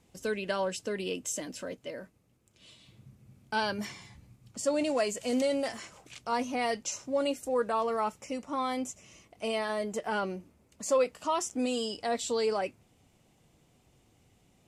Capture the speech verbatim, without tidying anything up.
thirty dollars and thirty-eight cents right there. Um, so anyways, and then I had twenty-four dollars off coupons, and um, so it cost me actually like